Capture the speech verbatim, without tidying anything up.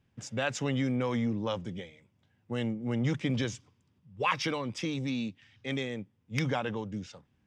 That's when you know you love the game. When, when you can just watch it on T V and then you got to go do something.